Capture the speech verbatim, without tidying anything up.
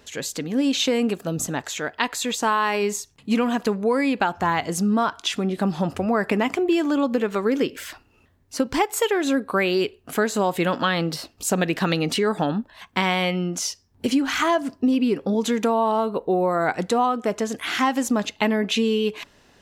extra stimulation, give them some extra exercise. You don't have to worry about that as much when you come home from work, and that can be a little bit of a relief. So pet sitters are great, first of all, if you don't mind somebody coming into your home. And if you have maybe an older dog or a dog that doesn't have as much energy,